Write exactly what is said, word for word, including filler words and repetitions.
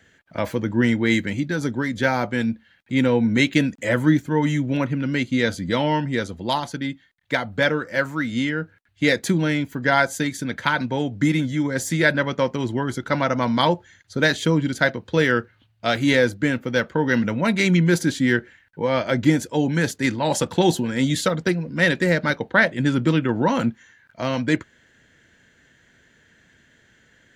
uh, for the Green Wave, and he does a great job in, you know, making every throw you want him to make. He has the arm, he has a velocity, got better every year. He had Tulane, for God's sakes, in the Cotton Bowl, beating U S C. I never thought those words would come out of my mouth. So that shows you the type of player uh, he has been for that program. And the one game he missed this year uh, against Ole Miss, they lost a close one. And you start to think, man, if they had Michael Pratt and his ability to run, um, they